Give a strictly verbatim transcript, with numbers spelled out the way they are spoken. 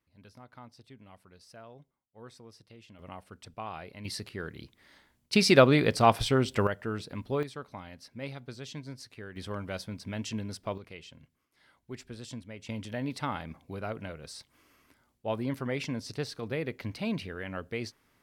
and does not constitute an offer to sell or a solicitation of an offer to buy any security. T C W, its officers, directors, employees, or clients may have positions in securities or investments mentioned in this publication, which positions may change at any time without notice. While the information and statistical data contained herein are based